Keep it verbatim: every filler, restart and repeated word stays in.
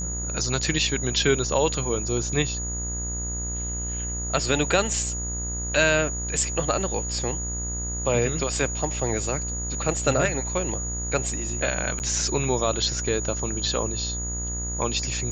Also natürlich, ich würde mir ein schönes Auto holen, so ist nicht. Also wenn du ganz, äh, es gibt noch eine andere Option, weil mhm. du hast ja Pumpfang gesagt, du kannst deinen mhm. eigenen Coin machen, ganz easy. Ja, aber das ist unmoralisches Geld, davon würde ich auch nicht, auch nicht die Finger